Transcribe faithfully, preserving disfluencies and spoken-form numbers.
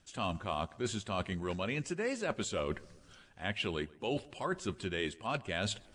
It's Tom Cock. This is Talking Real Money. In today's episode, actually, both parts of today's podcast